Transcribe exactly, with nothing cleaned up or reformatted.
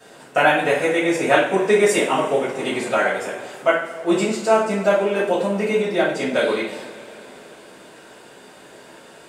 তাই আমি দেখাইতে গেছি, হেল্প করতে গেছি, আমার পকেট থেকে কিছু টাকা গেছে। বাট ওই জিনিসটা চিন্তা করলে প্রথম দিকে যদি আমি চিন্তা করি